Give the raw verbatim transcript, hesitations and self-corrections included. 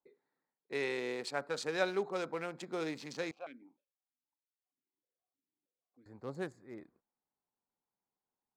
Eh, hasta se da el lujo de poner a un chico de dieciséis años. Pues entonces, eh